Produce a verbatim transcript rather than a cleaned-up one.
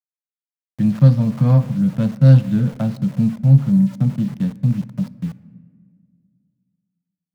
Une fois encore, le passage de à se comprend comme une simplification du tracé.